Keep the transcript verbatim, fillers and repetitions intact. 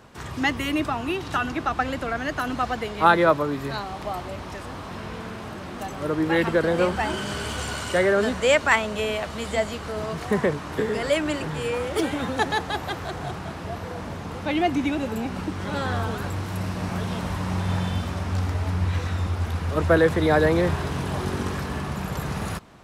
मैं दे नहीं पाऊंगी, तानू के पापा के लिए तोड़ा मैंने, तानू पापा देंगे। आगे पापा पीछे। हां वो आ गए जैसे। और अभी वेट कर रहे हैं तो क्या कह रहे हो? दे पाएंगे अपनी जाजी को गले मिलके। पर मैं दीदी को दे दूंगी। और पहले फिर यहाँ जाएंगे।